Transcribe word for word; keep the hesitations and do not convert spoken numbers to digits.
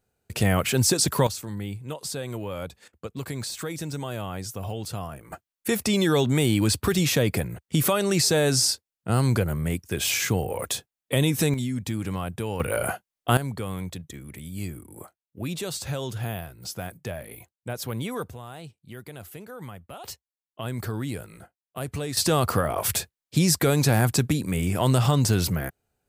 the couch and sits across from me, not saying a word, but looking straight into my eyes the whole time. Fifteen-year-old me was pretty shaken. He finally says, "I'm gonna make this short. Anything you do to my daughter, I'm going to do to you." We just held hands that day. That's when you reply, "You're gonna finger my butt?" I'm Korean. I play StarCraft. He's going to have to beat me on the Hunter's map.